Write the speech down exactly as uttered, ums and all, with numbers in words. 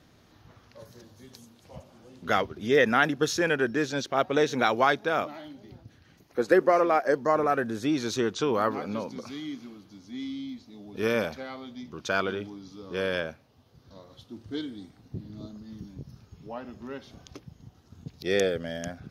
Of the indigenous population. Got yeah, ninety percent of the indigenous population got wiped out. Because they brought a lot. It brought a lot of diseases here too. I Not know. Just disease. It was disease. It was yeah. brutality. Brutality. It was uh, yeah. Uh, stupidity. You know what I mean? And white aggression. Yeah, man.